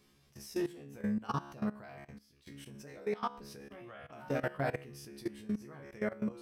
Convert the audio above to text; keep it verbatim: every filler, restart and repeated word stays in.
decisions are not democratic institutions. They are the opposite right. of democratic institutions. Right. They are the most